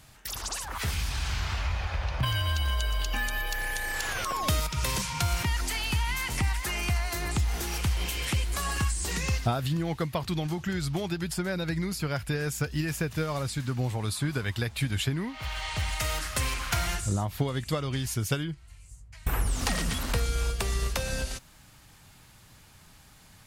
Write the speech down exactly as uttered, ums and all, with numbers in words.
À Avignon, comme partout dans le Vaucluse, bon début de semaine avec nous sur R T S. Il est sept heures à la suite de Bonjour le Sud avec l'actu de chez nous. L'info avec toi Loris, salut.